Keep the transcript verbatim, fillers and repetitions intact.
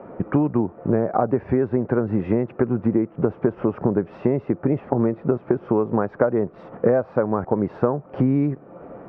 E tudo, né, a defesa intransigente pelos direitos das pessoas com deficiência e principalmente das pessoas mais carentes. Essa é uma comissão que